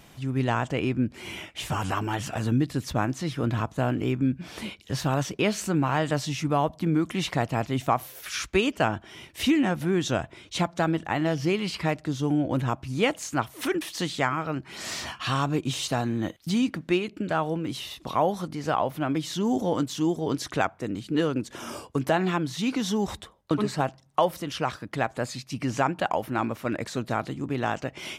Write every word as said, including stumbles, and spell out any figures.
Jubilate eben. Ich war damals also Mitte zwanzig und habe dann eben, das war das erste Mal, dass ich überhaupt die Möglichkeit hatte. Ich war später viel nervöser. Ich habe da mit einer Seligkeit gesungen und habe jetzt, nach fünfzig Jahren, habe ich dann die gebeten darum, ich brauche diese Aufnahme. Ich suche und suche und es klappte nicht, nirgends. Und dann haben sie gesucht und, und es hat auf den Schlag geklappt, dass ich die gesamte Aufnahme von Exsultate Jubilate